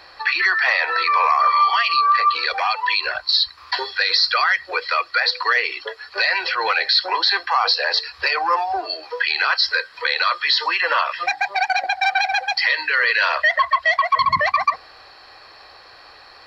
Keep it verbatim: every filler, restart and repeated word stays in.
Peter Pan people are mighty picky about peanuts. They start with the best grade. Then, through an exclusive process, they remove peanuts that may not be sweet enough, tender enough,